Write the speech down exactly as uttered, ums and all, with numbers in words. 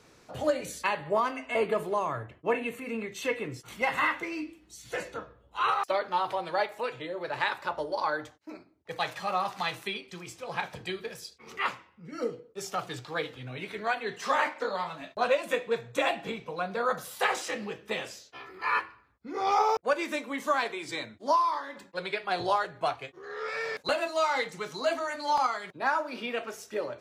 Place. Add one egg of lard. What are you feeding your chickens? You happy, sister? Ah! Starting off on the right foot here with a half cup of lard. Hmm. If I cut off my feet, do we still have to do this? This stuff is great, you know. You can run your tractor on it. What is it with dead people and their obsession with this? What do you think we fry these in? Lard! Let me get my lard bucket. Lemon lards with liver and lard. Now we heat up a skillet.